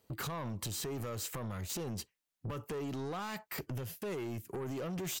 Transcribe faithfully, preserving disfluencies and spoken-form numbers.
come to save us from our sins, but they lack the faith or the understanding